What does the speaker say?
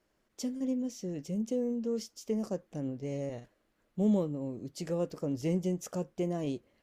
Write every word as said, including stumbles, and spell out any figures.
ちゃ上がります。全然運動してなかったので、ももの内側とかの全然使ってない